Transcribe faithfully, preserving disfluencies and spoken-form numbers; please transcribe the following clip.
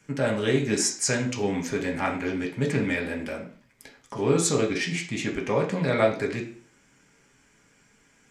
und ein reges Zentrum für den Handel mit Mittelmeerländern. Größere geschichtliche Bedeutung erlangte